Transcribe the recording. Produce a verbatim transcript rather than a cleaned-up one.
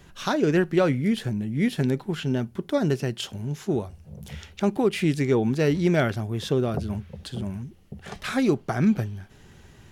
还有的是比较愚蠢的，愚蠢的故事呢，不断的在重复啊。像过去这个我们在 email 上会收到这种这种，它有版本的，